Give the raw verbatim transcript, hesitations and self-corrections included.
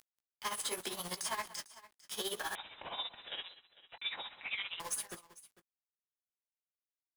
After being attacked, Kiba